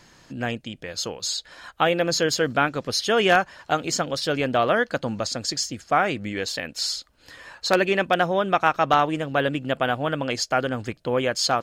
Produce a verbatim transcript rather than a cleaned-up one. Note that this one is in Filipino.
ninety pesos. Ayon naman sa Reserve Bank of Australia, ang isang Australian dollar katumbas ng sixty-five U S cents. Sa lagay ng panahon, makakabawi ng malamig na panahon ng mga estado ng Victoria at South